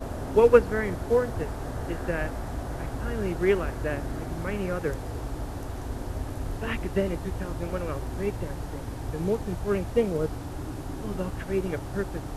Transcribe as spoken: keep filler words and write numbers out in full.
what was very important is that I finally realized that, like many others, back then in two thousand one when I was breakdancing, the most important thing was all about creating a purpose